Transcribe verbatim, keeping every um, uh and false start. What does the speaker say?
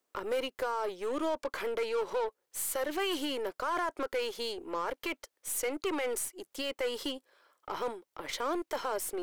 अमेरिका-यूरोप्-खण्डयोः सर्वैः नकारात्मकैः market sentiments इत्येतैः अहम् अशान्तः अस्मि।